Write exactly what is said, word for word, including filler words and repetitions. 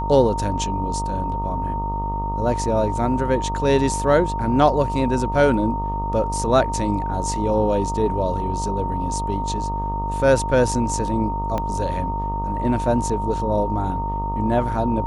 All attention was turned upon him. Alexei Alexandrovich cleared his throat, and not looking at his opponent, but selecting, as he always did while he was delivering his speeches, the first person sitting opposite him, an inoffensive little old man who never had an